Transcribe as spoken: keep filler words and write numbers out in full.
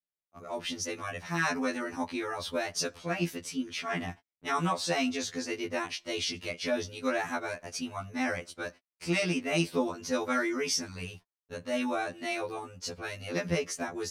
options they might have had, whether in hockey or elsewhere, to play for Team China. Now, I'm not saying just because they did that, they should get chosen. You've got to have a, a team on merit, but clearly they thought until very recently that they were nailed on to play in the Olympics. That was